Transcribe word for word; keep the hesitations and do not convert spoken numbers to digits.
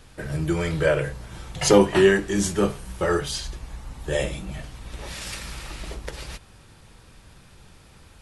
and doing better. So here is the first thing.